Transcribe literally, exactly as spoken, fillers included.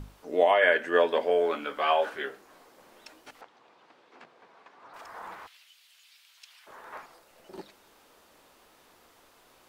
why I drilled a hole in the valve here.